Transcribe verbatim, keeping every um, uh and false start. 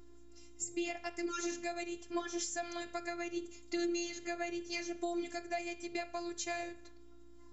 Сбер, а ты можешь говорить, можешь со мной поговорить? Ты умеешь говорить, я же помню, когда я тебя получают.